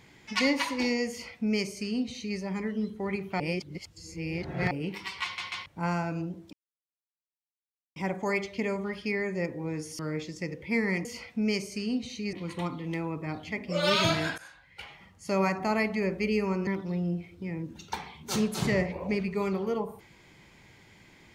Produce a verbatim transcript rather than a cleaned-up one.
This is Missy. She's one hundred forty-five. Um, had a four H kid over here that was, or I should say the parents, Missy. She was wanting to know about checking ligaments. So I thought I'd do a video on that. You know, needs to maybe go into a little